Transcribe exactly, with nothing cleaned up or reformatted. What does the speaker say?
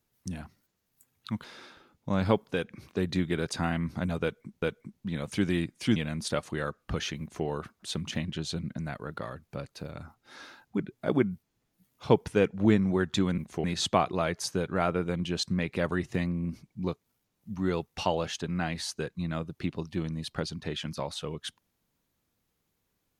Yeah. Okay. Well, I hope that they do get a time. I know that, that you know, through the through the and stuff, we are pushing for some changes in, in that regard. But uh, would I would hope that when we're doing for these spotlights, that rather than just make everything look real polished and nice, that, you know, the people doing these presentations also exp-